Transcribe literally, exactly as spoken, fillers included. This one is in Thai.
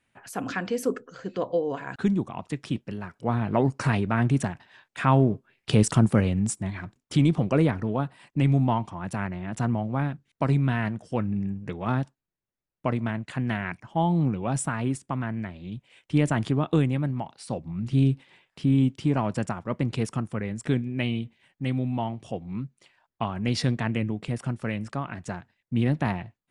สำคัญที่สุดคือตัว O ค่ะขึ้นอยู่กับ objective เป็นหลักว่าแล้วใครบ้างที่จะเข้า case conference นะครับทีนี้ผมก็เลยอยากรู้ว่าในมุมมองของอาจารย์นะอาจารย์มองว่าปริมาณคนหรือว่าปริมาณขนาดห้องหรือว่าไซส์ประมาณไหนที่อาจารย์คิดว่าเออเนี่ยมันเหมาะสมที่ที่ที่เราจะจับว่าเป็น case conference คือในในมุมมองผมเอ่อในเชิงการเรียนรู้ case conference ก็อาจจะมีตั้งแต่